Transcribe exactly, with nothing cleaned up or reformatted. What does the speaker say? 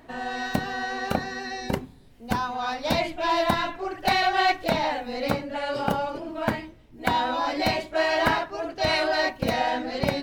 Não olheis para a portela, que a merenda logo vem. Não olheis para a portela, que a merenda